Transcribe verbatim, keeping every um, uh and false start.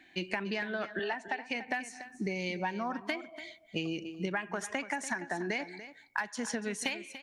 eh, cambiando las tarjetas de Banorte, eh, de Banco Azteca, Santander, H S B C